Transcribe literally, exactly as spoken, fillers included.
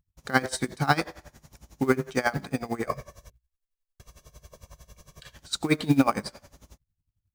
guides too tight, wood jammed in wheel. Squeaking noise.